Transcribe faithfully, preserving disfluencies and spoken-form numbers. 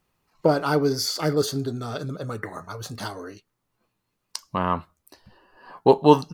But I was I listened in uh, in, in my dorm. I was in Towery. Wow. Well, well,